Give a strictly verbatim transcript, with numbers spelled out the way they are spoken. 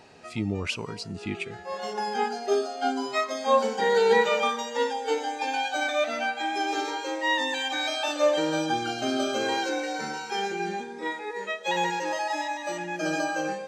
a few more swords in the future.